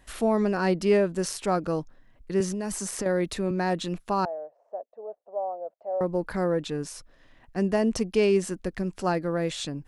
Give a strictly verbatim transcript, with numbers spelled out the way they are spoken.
form an idea of this struggle, it is necessary to imagine fire set to a throng of terrible courages, and then to gaze at the conflagration.